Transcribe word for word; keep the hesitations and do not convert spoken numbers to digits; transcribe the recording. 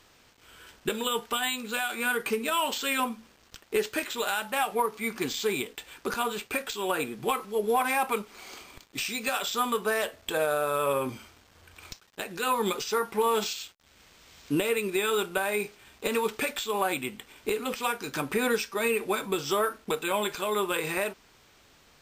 Them little things out yonder, can y'all see them? It's pixelated. I doubt where if you can see it because it's pixelated. What well, what happened? She got some of that uh, that government surplus netting the other day, and it was pixelated. It looks like a computer screen. It went berserk, but the only color they had